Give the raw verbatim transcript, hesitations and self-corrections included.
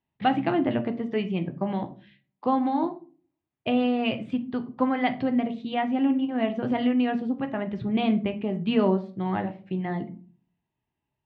Básicamente lo que te estoy diciendo, como, como eh, si tú, como la, tu energía hacia el universo, o sea, el universo supuestamente es un ente que es Dios, ¿no? A la final,